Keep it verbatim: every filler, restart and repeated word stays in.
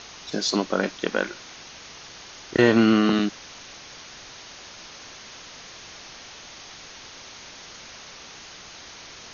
ce ne sono parecchie belle. Ehm...